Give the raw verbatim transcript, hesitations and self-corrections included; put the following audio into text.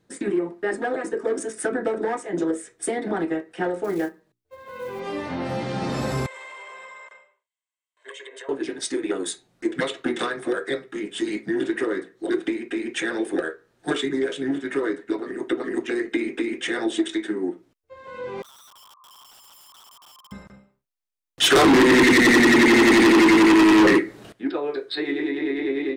Studio, as well as the closest suburb of Los Angeles, Santa Monica, California. Michigan Television Studios. It must be time for N B C News Detroit, with D D Channel four, or C B S News Detroit, W W J D D Channel sixty-two. You told it, see.